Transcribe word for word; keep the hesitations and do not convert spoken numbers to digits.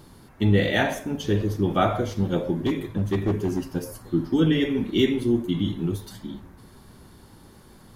In der ersten tschechoslowakischen Republik entwickelte sich das Kulturleben ebenso wie die Industrie.